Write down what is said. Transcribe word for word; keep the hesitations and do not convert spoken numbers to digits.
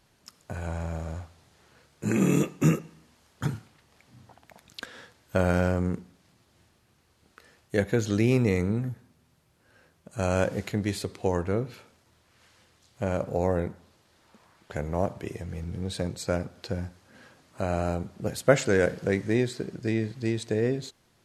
Uh, um, yeah, because leaning, uh, it can be supportive, uh, or it cannot be. I mean, in the sense that, uh, uh, especially like these these these days,